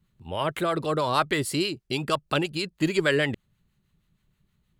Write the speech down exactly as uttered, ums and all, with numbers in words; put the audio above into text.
మాట్లాడుకోవడం ఆపేసి ఇంక పనికి తిరిగి వెళ్ళండి!